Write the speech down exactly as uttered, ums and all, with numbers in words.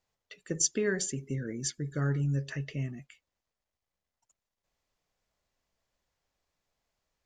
to conspiracy theories regarding the Titanic.